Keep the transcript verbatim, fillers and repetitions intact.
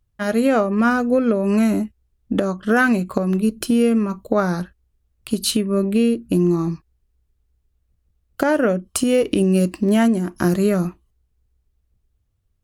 aryo ma gulunge dok rangi komgi tye makwar kicibogi i ngom. Karot tye i nget nyanya aryo.